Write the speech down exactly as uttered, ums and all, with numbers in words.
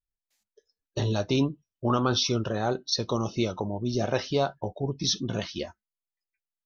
En latín, una mansión real se conocía como Villa Regia o Curtis Regia.